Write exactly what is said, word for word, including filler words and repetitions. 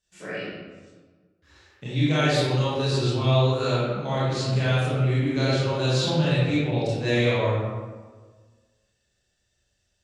Right. And you guys will know this as well, uh, Marcus and Catherine. You, you guys know that so many people today are